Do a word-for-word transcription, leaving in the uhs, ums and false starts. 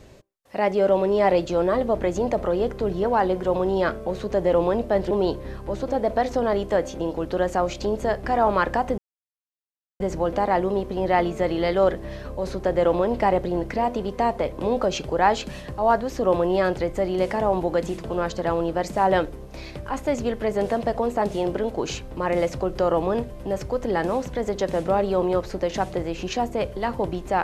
Radio România Regional vă prezintă proiectul Eu aleg România, o sută de români pentru mii, o sută de personalități din cultură sau știință care au marcat dezvoltarea lumii prin realizările lor, o sută de români care prin creativitate, muncă și curaj au adus România între țările care au îmbogățit cunoașterea universală. Astăzi vi-l prezentăm pe Constantin Brâncuș, marele sculptor român, născut la nouăsprezece februarie o mie opt sute șaptezeci și șase la Hobița,